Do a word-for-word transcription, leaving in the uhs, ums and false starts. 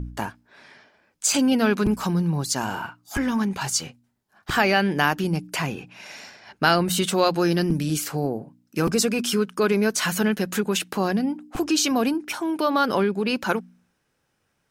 있다. 챙이 넓은 검은 모자, 헐렁한 바지, 하얀 나비 넥타이, 마음씨 좋아 보이는 미소, 여기저기 기웃거리며 자선을 베풀고 싶어하는 호기심 어린 평범한 얼굴이 바로